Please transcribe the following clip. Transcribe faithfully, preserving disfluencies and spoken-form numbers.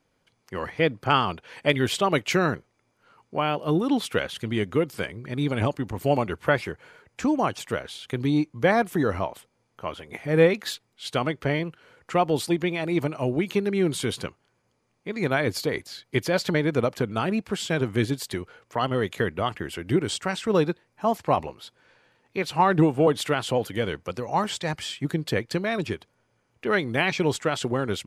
your head pound, and your stomach churn. While a little stress can be a good thing and even help you perform under pressure, too much stress can be bad for your health, causing headaches, stomach pain, trouble sleeping, and even a weakened immune system. In the United States, it's estimated that up to ninety percent of visits to primary care doctors are due to stress-related health problems. It's hard to avoid stress altogether, but there are steps you can take to manage it. During National Stress Awareness